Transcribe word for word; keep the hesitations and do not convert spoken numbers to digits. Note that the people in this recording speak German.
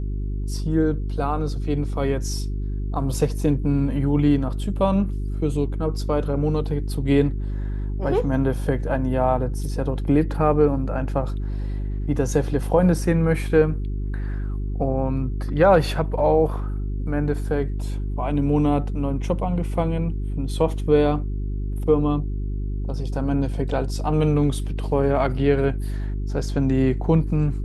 Zielplan ist auf jeden Fall jetzt am sechzehnten Juli nach Zypern für so knapp zwei, drei Monate zu gehen, weil ich im Endeffekt ein Jahr letztes Jahr dort gelebt habe und einfach wieder sehr viele Freunde sehen möchte. Und ja, ich habe auch im Endeffekt vor einem Monat einen neuen Job angefangen für eine Softwarefirma, dass ich da im Endeffekt als Anwendungsbetreuer agiere. Das heißt, wenn die Kunden